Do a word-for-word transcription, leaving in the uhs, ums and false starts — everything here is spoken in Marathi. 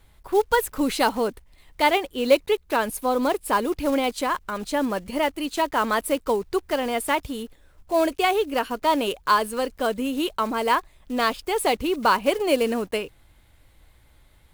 खूपच खुश आहोत, कारण इलेक्ट्रिक ट्रान्सफॉर्मर चालू ठेवण्याच्या आमच्या मध्यरात्रीच्या कामाचे कौतुक करण्यासाठी कोणत्याही ग्राहकाने आजवर कधीही आम्हाला नाश्त्यासाठी बाहेर नेले नव्हते.